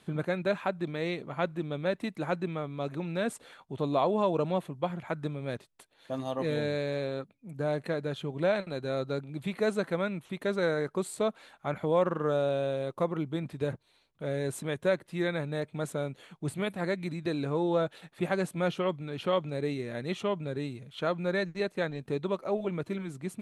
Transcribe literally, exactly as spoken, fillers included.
في المكان ده لحد ما ايه، لحد ما ماتت، لحد ما ما جم ناس وطلعوها ورموها في البحر لحد ما ماتت. يا نهار ابيض. آه، ده ك- ده شغلانه، ده ده في كذا كمان، في كذا قصه عن حوار آه، قبر البنت ده. آه، سمعتها كتير انا هناك مثلا. وسمعت حاجات جديده، اللي هو في حاجه اسمها شعب شعب ناريه. يعني ايه شعب ناريه؟ شعب ناريه ديت يعني انت يا دوبك اول ما تلمس